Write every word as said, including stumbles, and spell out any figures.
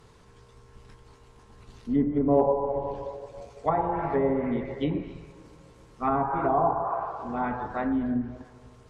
Nhịp mười một quay về nhịp chín, và khi đó là chúng ta nhìn